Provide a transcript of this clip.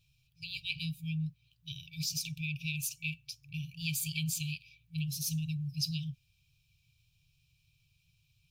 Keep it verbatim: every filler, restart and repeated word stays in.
who you might know from uh, our sister podcast at uh, E S C Insight, and also some other work as well.